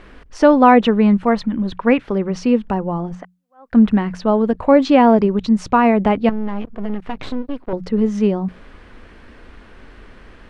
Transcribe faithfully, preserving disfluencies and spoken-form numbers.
So large a reinforcement was gratefully received by Wallace, and he welcomed Maxwell with a cordiality which inspired that young knight with an affection equal to his zeal.